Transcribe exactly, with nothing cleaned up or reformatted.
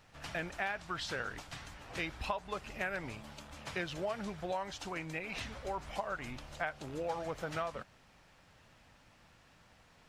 An adversary, a public enemy, is one who belongs to a nation or party at war with another.